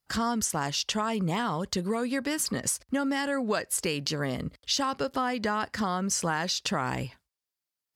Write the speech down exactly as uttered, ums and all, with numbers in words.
com slash try now to grow your business, no matter what stage you're in. Shopify.com slash try.